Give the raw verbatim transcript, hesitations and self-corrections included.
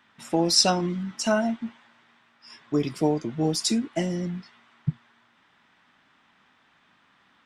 For some time, waiting for the wars to end.